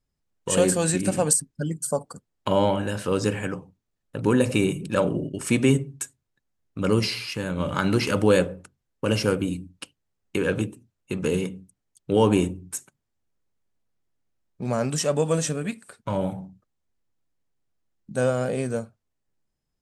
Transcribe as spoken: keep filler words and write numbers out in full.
شوية طيب فوازير تافهة دي. بس بتخليك تفكر. اه لا، فوازير حلو. طب بقول لك ايه، لو في بيت ملوش ما عندوش ابواب ولا شبابيك، يبقى بيت، يبقى ايه؟ وهو بيت. وما عندوش أبواب ولا شبابيك؟ اه. ده ايه ده؟